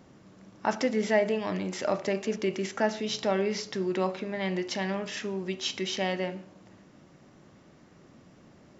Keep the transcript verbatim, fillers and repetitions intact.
after deciding on its objective they discuss which stories to document and the channel through which to share them